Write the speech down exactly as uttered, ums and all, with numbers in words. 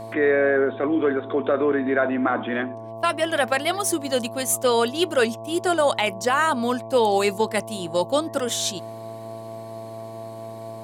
Che saluto gli ascoltatori di Radio Immagine. Fabio, allora parliamo subito di questo libro. Il titolo è già molto evocativo, Contro Sci.